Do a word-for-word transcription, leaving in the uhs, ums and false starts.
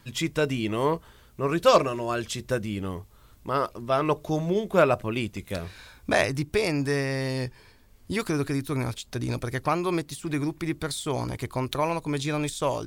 il cittadino non ritornano al cittadino, ma vanno comunque alla politica. Beh, dipende. Io credo che ritornino al cittadino, perché quando metti su dei gruppi di persone che controllano come girano i soldi,